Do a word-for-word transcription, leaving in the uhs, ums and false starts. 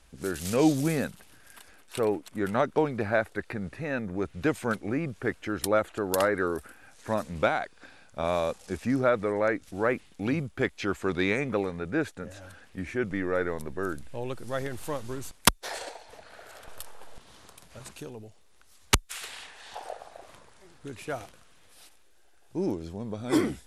There's no wind. So you're not going to have to contend with different lead pictures left to right or front and back. Uh, if you have the right, right lead picture for the angle and the distance, yeah. you should be right on the bird. Oh, look at right here in front, Bruce. That's killable. Good shot. Ooh, there's one behind you.